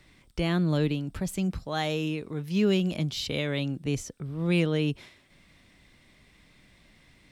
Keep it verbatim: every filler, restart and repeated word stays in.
downloading, pressing play, reviewing and sharing this really